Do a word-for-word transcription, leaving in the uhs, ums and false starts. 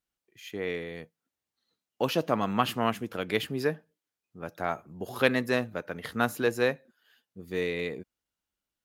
שאו שאתה ממש ממש מתרגש מזה, ואתה בוחן את זה, ואתה נכנס לזה, ו...